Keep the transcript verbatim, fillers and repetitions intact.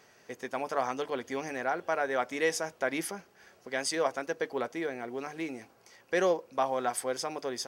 Este, estamos trabajando el colectivo en general para debatir esas tarifas, porque han sido bastante especulativas en algunas líneas, pero bajo la fuerza motorizada.